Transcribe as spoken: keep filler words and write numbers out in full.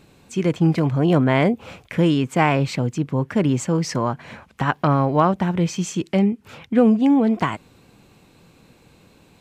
机的听众朋友们，可以在手机博客里搜索呃 W W C C N， 用英文打